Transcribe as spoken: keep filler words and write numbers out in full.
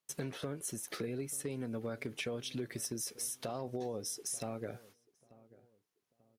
His influence is clearly seen in the work of George Lucas's "Star Wars" saga.